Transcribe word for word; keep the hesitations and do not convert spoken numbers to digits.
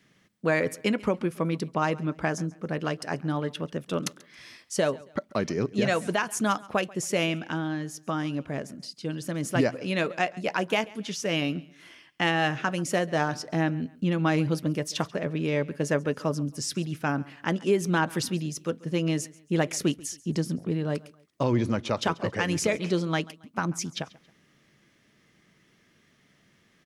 where it's inappropriate for me to buy them a present, but I'd like to acknowledge what they've done. So ideal, you yes. know, but that's not quite the same as buying a present. Do you understand? It's like, yeah. you know, uh, yeah, I get what you're saying. Uh, having said that, um, you know, my husband gets chocolate every year because everybody calls him the sweetie fan, and he is mad for sweeties. But the thing is, he likes sweets. He doesn't really like. Oh, he doesn't like chocolate. chocolate okay, and he certainly doesn't like fancy chocolate.